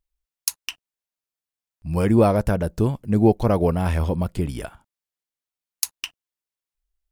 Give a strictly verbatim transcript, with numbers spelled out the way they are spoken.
Mweri wa gatandatũ nĩguo ũkoragwo na heho makĩria.